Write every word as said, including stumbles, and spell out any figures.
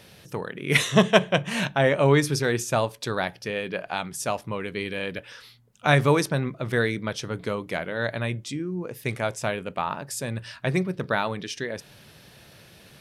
authority. I always was very self-directed, um, self-motivated. I've always been a very much of a go-getter, and I do think outside of the box. And I think with the brow industry, I